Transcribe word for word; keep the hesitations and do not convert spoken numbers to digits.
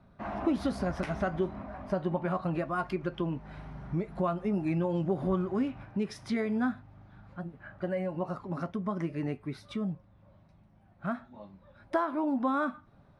Uy, sus, sa kasadyo, sadyo papihaw kang giapakip datong kuan uy, ginoong buhol, uy, next year na. Kana yung makatubag di kay na question. Ha? Tarong ba?